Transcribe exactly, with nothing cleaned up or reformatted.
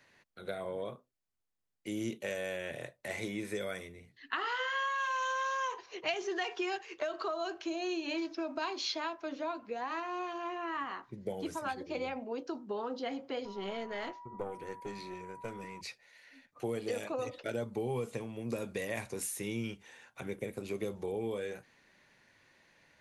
H O I R I Z O N. Ah! Esse daqui eu, eu coloquei ele pra eu baixar, pra eu jogar. Que bom Que esse falaram que ele é jogo. muito bom de R P G, né? Que bom de R P G, exatamente. Pô, ele Eu é, a coloquei. história é boa, tem um mundo aberto, assim, a mecânica do jogo é boa. é-